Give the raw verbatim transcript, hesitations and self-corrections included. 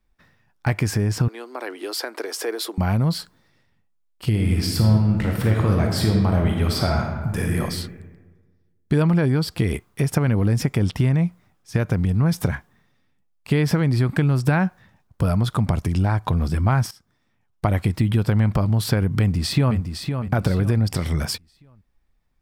a que se dé esa unión maravillosa entre seres humanos que son reflejo de la acción maravillosa de Dios. Pidámosle a Dios que esta benevolencia que Él tiene sea también nuestra, que esa bendición que Él nos da podamos compartirla con los demás, para que tú y yo también podamos ser bendición, bendición a través de nuestra relación.